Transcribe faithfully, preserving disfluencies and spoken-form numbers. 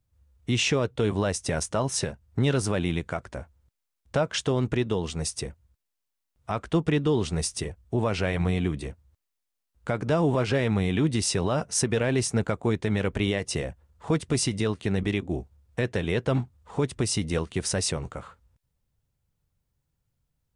Еще от той власти остался, не развалили как-то. Так что он при должности. А кто при должности, уважаемые люди? Когда уважаемые люди села собирались на какое-то мероприятие, хоть посиделки на берегу, это летом, хоть посиделки в сосенках.